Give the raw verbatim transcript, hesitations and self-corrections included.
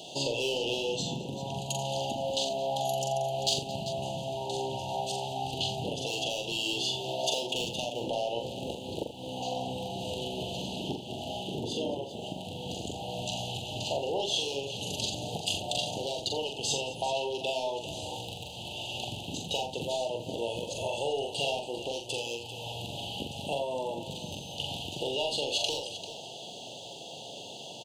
So here it is. Let's say try these. Take this top and bottom. So, on the windshield, I got twenty percent all the way down, top to bottom, a, a whole cap with brake tag. Um, there's also a strip.